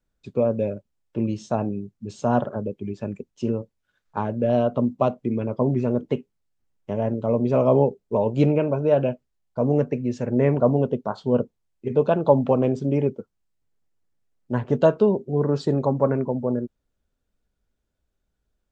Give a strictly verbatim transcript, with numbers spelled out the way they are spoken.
Di situ ada tulisan besar, ada tulisan kecil, ada tempat di mana kamu bisa ngetik, ya kan? Kalau misal kamu login kan pasti ada, kamu ngetik username, kamu ngetik password, itu kan komponen sendiri tuh. Nah kita tuh ngurusin komponen-komponen